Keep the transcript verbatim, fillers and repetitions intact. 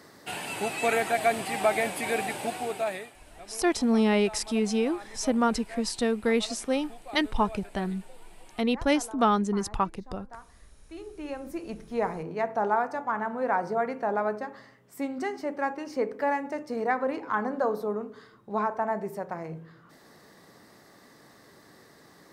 Certainly I excuse you, said Monte Cristo graciously, and pocket them. And he placed the bonds in his pocketbook. तीन TMC इतकी आहे. या तलावाच्या पाण्यामुळे राजेवाडी तलावाच्या सिंचन क्षेत्रातील शेतकऱ्यांच्या चेहऱ्यावरील आनंद ओसळून वाहताना दिसत आहे.